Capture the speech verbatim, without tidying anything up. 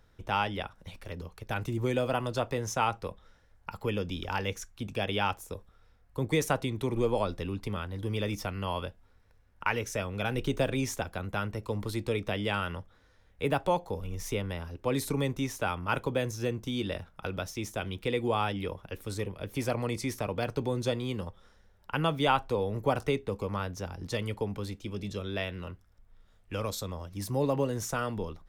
Italia, e credo che tanti di voi lo avranno già pensato, a quello di Alex Kid Gariazzo, con cui è stato in tour due volte, l'ultima nel duemiladiciannove. Alex è un grande chitarrista, cantante e compositore italiano, e da poco, insieme al polistrumentista Marco Benz Gentile, al bassista Michele Guaglio, al, fos- al fisarmonicista Roberto Bongianino, hanno avviato un quartetto che omaggia il genio compositivo di John Lennon. Loro sono gli Small Double Ensemble,